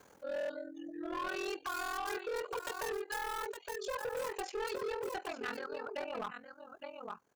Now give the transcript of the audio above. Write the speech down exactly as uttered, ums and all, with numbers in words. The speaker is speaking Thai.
เออไม่ตายเพื่อนกูจะแต่งงานจะช่วยเพื่อนจะช่วยเยี่ยมจะแต่งงานได้ไงวะได้ไงวะได้ไงวะ